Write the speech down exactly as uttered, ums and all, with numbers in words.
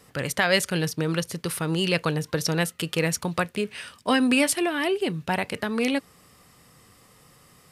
pero esta vez con los miembros de tu familia, con las personas que quieras compartir, o envíaselo a alguien para que también le